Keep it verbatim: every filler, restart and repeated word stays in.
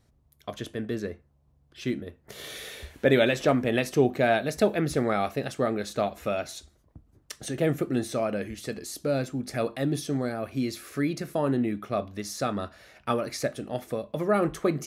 I've just been busy. Shoot me. But anyway, let's jump in. Let's talk uh, Let's talk Emerson Royal. I think that's where I'm going to start first. So Game Football Insider, who said that Spurs will tell Emerson Royal he is free to find a new club this summer and will accept an offer of around twenty